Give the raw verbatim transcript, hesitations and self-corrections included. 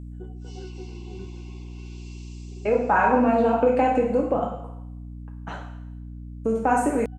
Eu pago mais no aplicativo do banco. Tudo facilita.